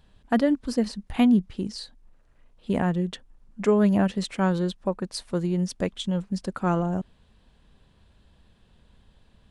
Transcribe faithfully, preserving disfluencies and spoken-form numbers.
I don't possess a penny piece," he added, drawing out his trousers pockets for the inspection of Mister Carlyle.